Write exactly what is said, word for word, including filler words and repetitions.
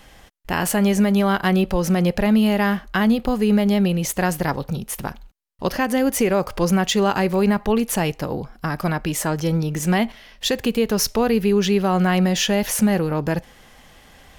Tá sa nezmenila ani po zmene premiéra, ani po výmene ministra zdravotníctva. Odchádzajúci rok poznačila aj vojna policajtov a ako napísal denník es em e, všetky tieto spory využíval najmä šéf Smeru Robert